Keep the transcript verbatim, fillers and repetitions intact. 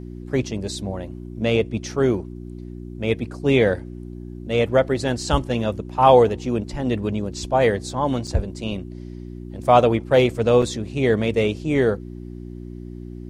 preaching this morning. May it be true. May it be clear. May it represent something of the power that you intended when you inspired Psalm one seventeen. And Father, we pray for those who hear, may they hear